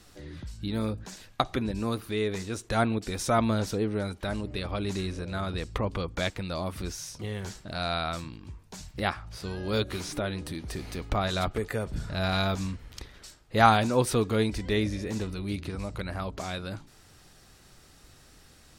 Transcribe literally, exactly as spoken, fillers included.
You know, up in the north there, they're just done with their summer, so everyone's done with their holidays, and now they're proper back in the office. Yeah. Um, yeah, so work is starting to, to, to pile up. Pick up. Um, yeah, and also going to Daisy's end of the week is not going to help either.